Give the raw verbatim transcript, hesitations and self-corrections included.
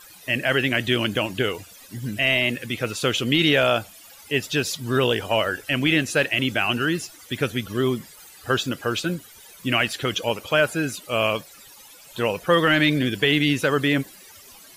in everything I do and don't do. Mm-hmm. And because of social media, it's just really hard. And we didn't set any boundaries because we grew person to person. You know, I used to coach all the classes, uh, did all the programming, knew the babies that were being